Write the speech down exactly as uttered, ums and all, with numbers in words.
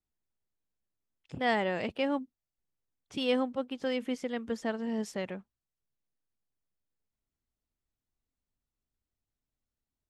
Claro, es que es un, sí, es un poquito difícil empezar desde cero.